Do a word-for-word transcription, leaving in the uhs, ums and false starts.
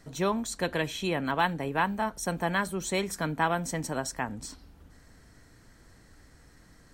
Joncs que creixien a banda i banda, centenars d'ocells cantaven sense descans.